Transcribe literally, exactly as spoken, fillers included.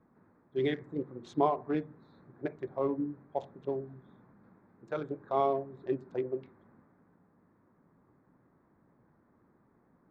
doing everything from smart grids, connected homes, hospitals, intelligent cars, entertainment.